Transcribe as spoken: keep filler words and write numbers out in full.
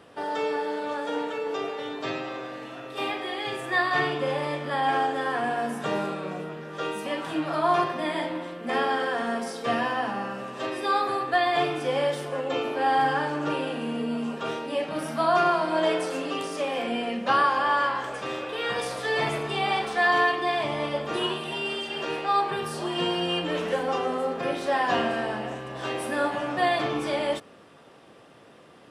Kiedy znajdę dla nas dom z wielkim oknem na świat, znowu będziesz ufał mi, nie pozwolę ci się bać. Kiedyś wszystkie czarne dni obrócimy w dobry żart, znowu będziesz